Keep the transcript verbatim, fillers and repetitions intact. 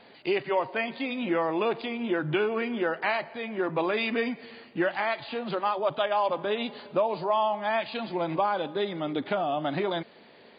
If you're thinking, you're looking, you're doing, you're acting, you're believing, your actions are not what they ought to be, those wrong actions will invite a demon to come, and he'll